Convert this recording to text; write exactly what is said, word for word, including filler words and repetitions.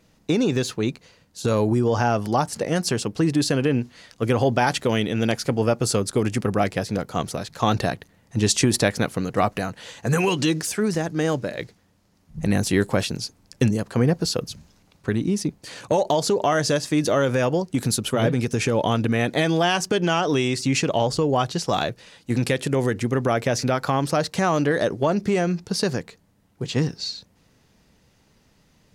any this week. So we will have lots to answer. So please do send it in. I'll get a whole batch going in the next couple of episodes. Go to jupiterbroadcasting.com slash contact and just choose TextNet from the drop-down. And then we'll dig through that mailbag and answer your questions in the upcoming episodes. Pretty easy. Oh, also R S S feeds are available. You can subscribe right. and get the show on demand. And last but not least, you should also watch us live. You can catch it over at jupiterbroadcasting.com slash calendar at one p.m. Pacific, which is